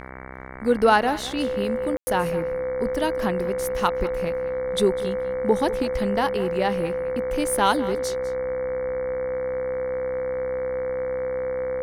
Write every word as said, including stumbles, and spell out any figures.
ਗੁਰਦੁਆਰਾ ਸ਼੍ਰੀ ਹੇਮਕੁੰਟ ਸਾਹਿਬ ਉੱਤਰਾਖੰਡ ਵਿੱਚ ਸਥਾਪਿਤ ਹੈ, ਜੋ ਕਿ ਬਹੁਤ ਹੀ ਠੰਡਾ ਏਰੀਆ ਹੈ। ਇੱਥੇ ਸਾਲ ਵਿੱਚ